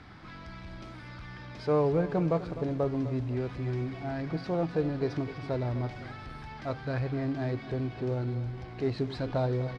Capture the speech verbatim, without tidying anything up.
So, welcome back sa panibagong video. At ngayon ay gusto ko lang sa inyo guys magpasalamat. At dahil ngayon ay twenty-one K subs na tayo.